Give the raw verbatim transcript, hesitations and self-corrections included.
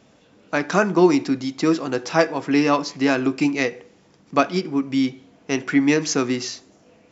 I can't go into details on the type of layouts they are looking at but it would be an premium service